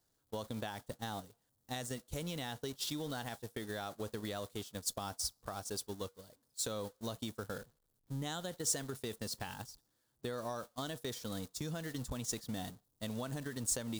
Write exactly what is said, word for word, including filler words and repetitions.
Welcome back to Allie. As a Kenyan athlete, she will not have to figure out what the reallocation of spots process will look like. So lucky for her. Now that December fifth has passed, there are unofficially two hundred twenty-six men and one hundred seventy-three